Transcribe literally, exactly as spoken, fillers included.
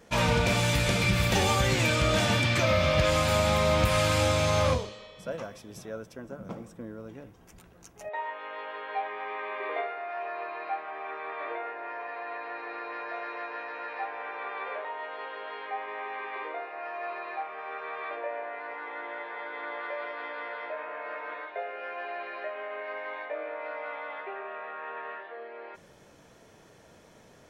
Excited actually to see how this turns out. I think it's going to be really good.